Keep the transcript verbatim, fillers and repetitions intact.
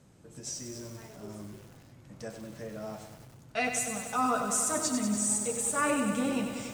with this season. Um, it definitely paid off. Excellent. Oh, it was such an exciting game.